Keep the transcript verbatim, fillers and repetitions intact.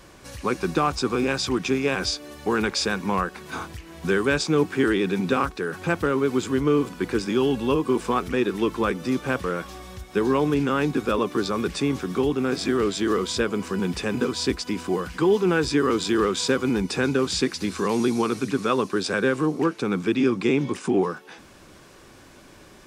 like the dots of a S or G S, or an accent mark. There was no period in Doctor Pepper. It was removed because the old logo font made it look like D Pepper. There were only nine developers on the team for GoldenEye zero zero seven for Nintendo sixty-four. GoldenEye zero zero seven Nintendo sixty-four, only one of the developers had ever worked on a video game before.